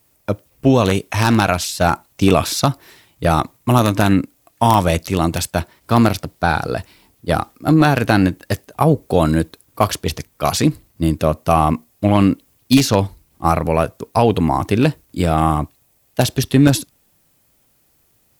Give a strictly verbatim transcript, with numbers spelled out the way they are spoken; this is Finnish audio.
puoli hämärässä tilassa ja mä laitan tämän A V-tilan tästä kamerasta päälle ja mä määritän, että, että aukko on nyt kaksi pilkku kahdeksan, niin tota, mulla on iso arvo laitettu automaatille ja tässä pystyy myös